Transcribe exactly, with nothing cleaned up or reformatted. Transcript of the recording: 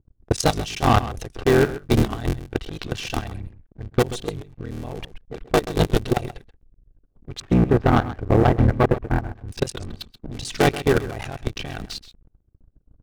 The sun shone with a clear, benign, but heatless shining, a ghostly, remote, yet quite limpid light, which seemed designed for the lighting of other planets and systems, and to strike here by happy chance.